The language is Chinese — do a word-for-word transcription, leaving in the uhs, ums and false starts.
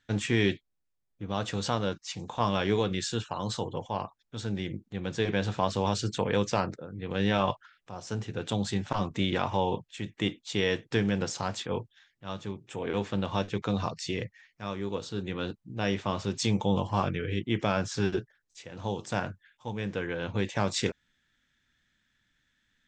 根据羽毛球上的情况啊，如果你是防守的话，就是你你们这边是防守的话是左右站的，你们要把身体的重心放低，然后去接接对面的杀球，然后就左右分的话就更好接。然后如果是你们那一方是进攻的话，你们一般是前后站，后面的人会跳起来。